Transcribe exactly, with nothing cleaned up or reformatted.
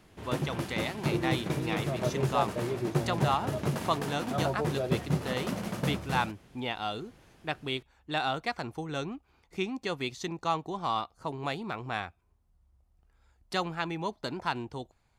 Vợ chồng trẻ ngày nay ngại việc sinh con. Trong đó, phần lớn do áp lực về kinh tế, việc làm, nhà ở, đặc biệt là ở các thành phố lớn, khiến cho việc sinh con của họ không mấy mặn mà. Trong hai mươi mốt tỉnh thành thuộc